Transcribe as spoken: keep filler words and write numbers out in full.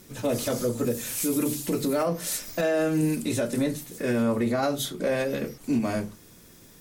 Estava aqui à procura do Grupo Portugal. Um, exatamente, uh, obrigado. Uh, uma